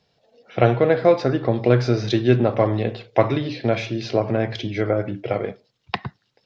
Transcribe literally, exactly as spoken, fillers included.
Franco nechal celý komplex zřídit na paměť padlých naší slavné křížové výpravy.